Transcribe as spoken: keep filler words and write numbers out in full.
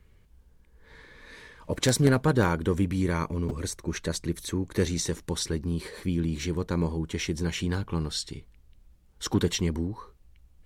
Občas mě napadá, kdo vybírá onu hrstku šťastlivců, kteří se v posledních chvílích života mohou těšit z naší náklonnosti. Skutečně Bůh?